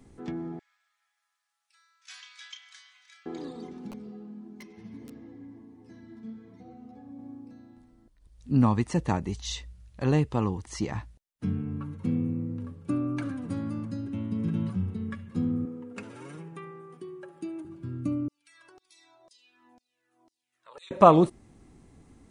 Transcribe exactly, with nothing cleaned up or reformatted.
Novica Tadić, Lepa Lucija. Lepa Lucija.